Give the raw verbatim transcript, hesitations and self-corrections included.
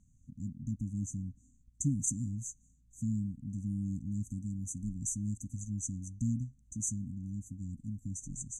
deprivation to ourselves from the very life that God wants to give us. So we have to consider ourselves dead to sin and alive for God in Christ Jesus.